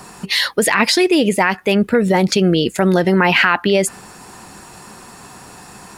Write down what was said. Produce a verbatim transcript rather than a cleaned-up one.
was actually the exact thing preventing me from living my happiest